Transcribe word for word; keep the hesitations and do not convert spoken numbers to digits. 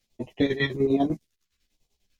Mediterranean